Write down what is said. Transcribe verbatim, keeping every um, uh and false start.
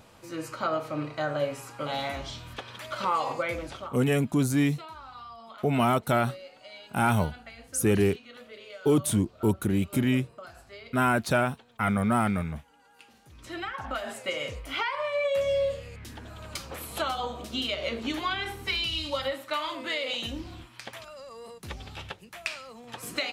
This color from L A Splash called Raven's Claw. Onye nkuzi ụmụaka ahụ sere otu okirikiri na-acha anụnụ anụnụ. To not bust it. Hey! So yeah, if you want to see what it's gonna be,